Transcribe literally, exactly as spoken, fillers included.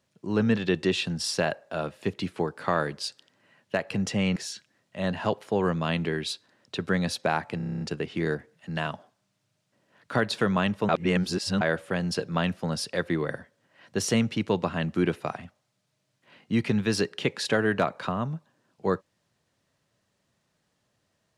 limited edition set of fifty-four cards that contains and helpful reminders to bring us back into the here and now. Cards for Mindfulness games by our friends at Mindfulness Everywhere, the same people behind Buddhify. You can visit kickstarter dot com or